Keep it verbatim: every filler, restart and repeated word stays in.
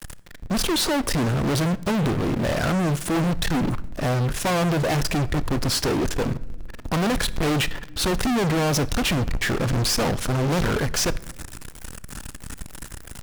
Mister Saltina was an elderly man of forty-two, and fond of asking people to stay with him. On the next page, Saltina draws a touching picture of himself in a letter accepted.